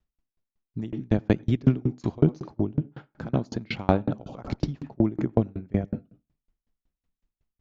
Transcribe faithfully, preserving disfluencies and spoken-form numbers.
Neben der Veredelung zu Holzkohle kann aus den Schalen auch Aktivkohle gewonnen werden.